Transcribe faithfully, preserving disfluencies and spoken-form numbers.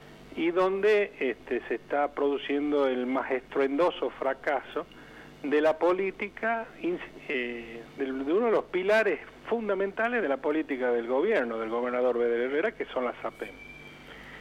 y donde este, se está produciendo el más estruendoso fracaso de la política, eh, de uno de los pilares fundamentales de la política del gobierno, del gobernador Vedder Herrera, que son las A P E M.